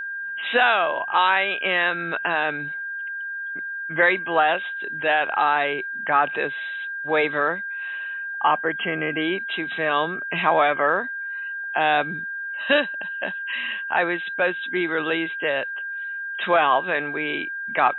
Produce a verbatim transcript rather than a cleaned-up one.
So I am um, very blessed that I got this waiver opportunity to film. However, um, I was supposed to be released at twelve, and we got